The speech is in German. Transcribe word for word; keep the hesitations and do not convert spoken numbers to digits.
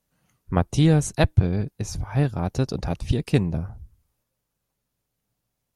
Matthias Eppel ist verheiratet und hat vier Kinder.